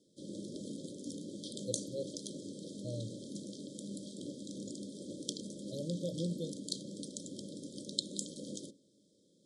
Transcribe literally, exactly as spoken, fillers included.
أنا ممكن ممكن